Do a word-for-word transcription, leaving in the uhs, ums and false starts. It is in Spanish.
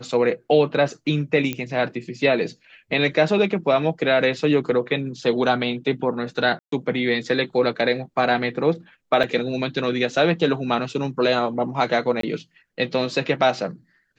sobre otras inteligencias artificiales. En el caso de que podamos crear eso, yo creo que seguramente por nuestra supervivencia le colocaremos parámetros para que en algún momento nos diga, sabes que los humanos son un problema, vamos acá con ellos. Entonces, ¿qué pasa?